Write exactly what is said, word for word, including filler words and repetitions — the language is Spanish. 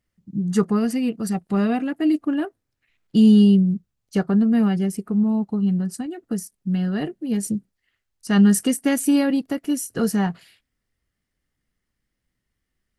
Yo puedo seguir, o sea, puedo ver la película y ya cuando me vaya así como cogiendo el sueño, pues me duermo y así. O sea, no es que esté así ahorita que, es- o sea,